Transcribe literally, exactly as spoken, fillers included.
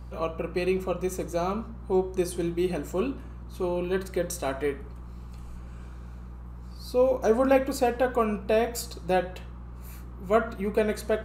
or preparing for this exam. Hope this will be helpful. So let's get started. So I would like to set a context that what you can expect